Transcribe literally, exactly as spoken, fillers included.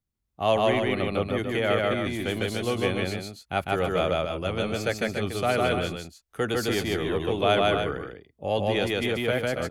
I'll, I'll read one of W K R P's famous slogans after about eleven seconds of silence, courtesy of your local library. All D S P effects